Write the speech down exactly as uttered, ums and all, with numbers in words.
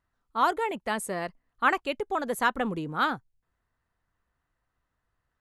Organic தான் sir, ஆனா கெட்டுப் போனத சாப்பிட முடியுமா?